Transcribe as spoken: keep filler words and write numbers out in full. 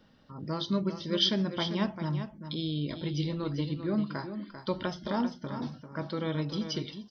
Должно быть совершенно понятно и определено для ребенка то пространство, которое родитель